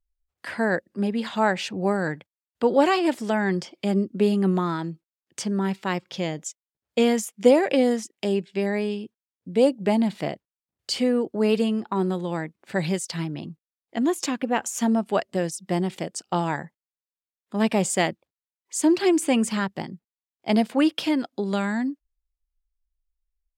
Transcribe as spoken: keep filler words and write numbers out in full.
curt, maybe harsh word. But what I have learned in being a mom to my five kids is there is a very big benefit to waiting on the Lord for His timing. And let's talk about some of what those benefits are. Like I said, sometimes things happen. And if we can learn